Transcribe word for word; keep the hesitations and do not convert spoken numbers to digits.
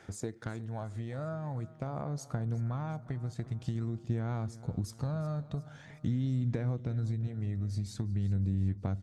Você cai de um avião e tal, cai no mapa e você tem que lutear as, os cantos e ir derrotando os inimigos e subindo de patamar.